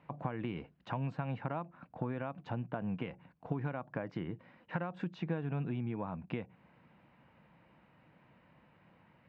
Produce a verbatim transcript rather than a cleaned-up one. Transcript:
관리, 정상 혈압, 고혈압 전 단계, 고혈압까지 혈압 수치가 주는 의미와 함께